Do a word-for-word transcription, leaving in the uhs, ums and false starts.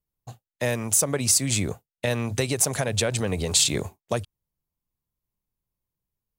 and somebody sues you and they get some kind of judgment against you, like